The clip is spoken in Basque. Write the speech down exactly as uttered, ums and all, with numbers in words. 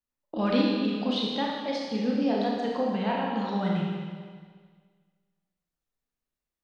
Hori ikusita ez dirudi aldatzeko beharra dagoenik.